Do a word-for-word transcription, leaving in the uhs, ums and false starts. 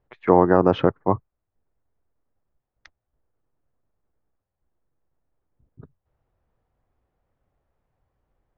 que tu regardes à chaque fois?